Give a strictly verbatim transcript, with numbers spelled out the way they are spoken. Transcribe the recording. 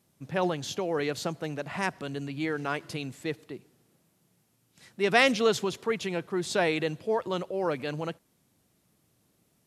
compelling story of something that happened in the year nineteen fifty. The evangelist was preaching a crusade in Portland, Oregon, when a